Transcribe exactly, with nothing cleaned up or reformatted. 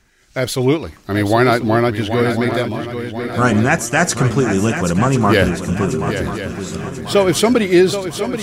Absolutely. I mean, why not? Why not just go ahead and make that money? Right, and that's that's completely liquid. A money market is completely liquid. So if somebody is, if somebody